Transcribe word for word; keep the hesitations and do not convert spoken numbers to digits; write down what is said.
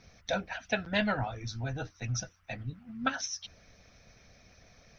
Don't have to memorize whether things are feminine or masculine.